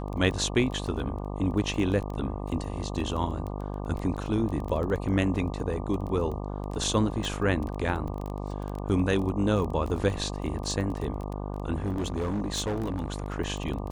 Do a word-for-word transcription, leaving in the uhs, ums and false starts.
made a speech to them in which he let them into his design, and concluded by recommending to their goodwill the son of his friend Gan, whom they would know by the vest he had sent him, and who was the only soul amongst the Christians